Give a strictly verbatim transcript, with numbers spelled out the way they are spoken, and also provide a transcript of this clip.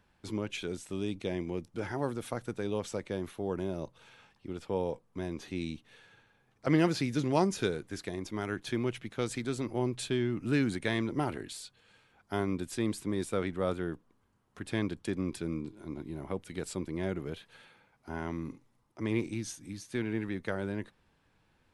as much as the league game would. However, the fact that they lost that game four nil, you would have thought meant he... I mean, obviously he doesn't want to, this game to matter too much because he doesn't want to lose a game that matters. And it seems to me as though he'd rather pretend it didn't and, and you know, hope to get something out of it. Um, I mean, he's he's doing an interview with Gary Lineker.